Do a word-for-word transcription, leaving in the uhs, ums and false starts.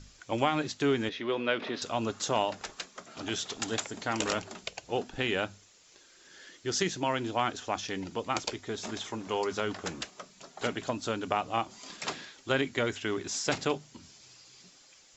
And while it's doing this, you will notice on the top, I'll just lift the camera up here, you'll see some orange lights flashing, but that's because this front door is open. Don't be concerned about that. Let it go through its setup.